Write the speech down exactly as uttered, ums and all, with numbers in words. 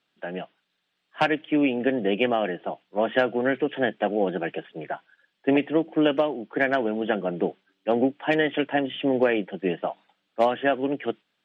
다며 하르키우 인근 네 개 마을에서 러시아군을 쫓아냈다고 어제 밝혔습니다. 드미트로 쿨레바 우크라이나 외무장관도 영국 파이낸셜 타임스 신문과의 인터뷰에서 러시아군 교,